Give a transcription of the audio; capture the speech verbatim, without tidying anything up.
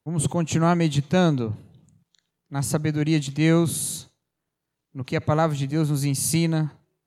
Vamos continuar meditando na sabedoria de Deus, no que a palavra de Deus nos ensina